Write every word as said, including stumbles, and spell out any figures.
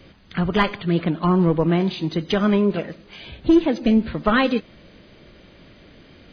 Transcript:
I would like to make an honourable mention to John Inglis. He has been provided